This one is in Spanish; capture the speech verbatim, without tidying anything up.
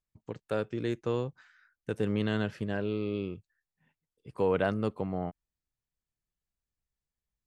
portátiles y todo, te terminan al final eh, cobrando como